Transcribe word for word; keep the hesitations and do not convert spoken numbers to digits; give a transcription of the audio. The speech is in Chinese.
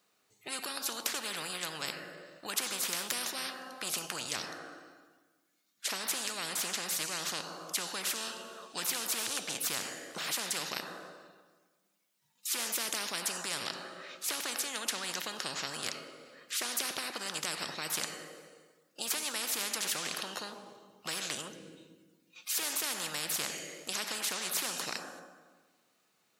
月光族特别容易认为，我这笔钱该花，毕竟不一样。长期以往形成习惯后，就会说我就借一笔钱，马上就还。现在大环境变了，消费金融成为一个风口行业，商家巴不得你贷款花钱。以前你没钱就是手里空空，为零。现在你没钱，你还可以手里欠款。